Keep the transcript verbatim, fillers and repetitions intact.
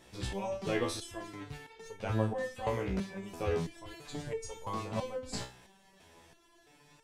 as well. Lagos is from, from Denmark, where I'm from, and, and he thought it would be funny to paint some on helmets.